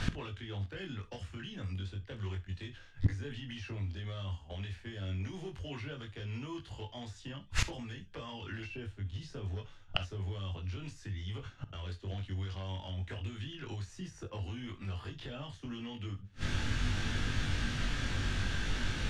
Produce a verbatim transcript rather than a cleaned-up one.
pour la clientèle orpheline de cette table réputée. Xavier Bichon démarre en effet un nouveau projet avec un autre ancien formé par le chef Guy Savoy, à savoir John Selive, un restaurant qui ouvrira en cœur de ville au six rue Ricard sous le nom de